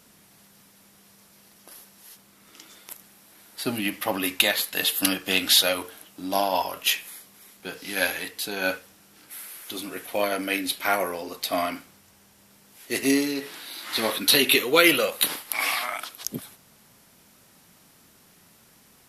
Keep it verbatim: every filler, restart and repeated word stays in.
Some of you probably guessed this from it being so large, but yeah, it uh, doesn't require mains power all the time. So I can take it away, look.